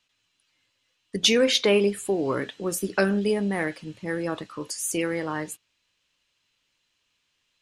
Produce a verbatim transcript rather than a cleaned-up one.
The "Jewish Daily Forward" was the only American periodical to serialize.